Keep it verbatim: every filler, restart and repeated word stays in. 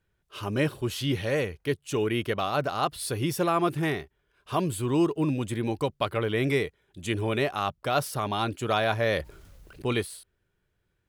हमें खुशी है कि चोरी के बाद आप सही सलामत हैं। हम ज़रूर उन मुजरिमों को पकड़ लेंगे जिन्होंने आपका सामान चुराया है। पुलिस